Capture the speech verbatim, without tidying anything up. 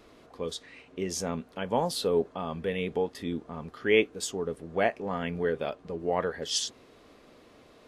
close, is um, I've also um, been able to um, create the sort of wet line where the, the water has